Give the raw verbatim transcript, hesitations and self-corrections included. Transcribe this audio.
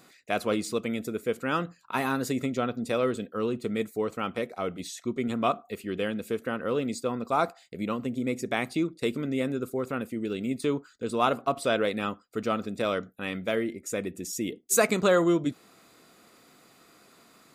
That's why he's slipping into the fifth round. I honestly think Jonathan Taylor is an early to mid fourth round pick. I would be scooping him up if you're there in the fifth round early and he's still on the clock. If you don't think he makes it back to you, take him in the end of the fourth round if you really need to. There's a lot of upside right now for Jonathan Taylor, and I am very excited to see it. Second player we will be